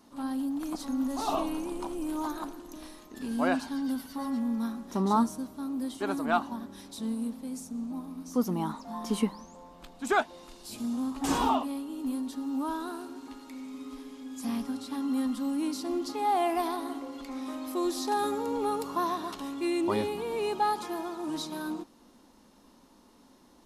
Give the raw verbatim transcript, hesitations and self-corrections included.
王爷，怎么了？练得怎么样？不怎么样，继续。继续。再度缠绵出一生孑然，浮生梦话与你把酒香。